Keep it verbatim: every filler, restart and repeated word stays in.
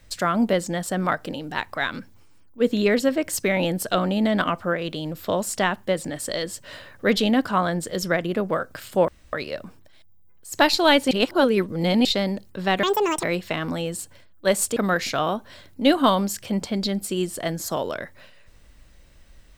strong business and marketing background. With years of experience owning and operating full-staff businesses, Regina Collins is ready to work for you. Specializing in equally nation, veteran and military families, listing commercial, new homes, contingencies, and solar.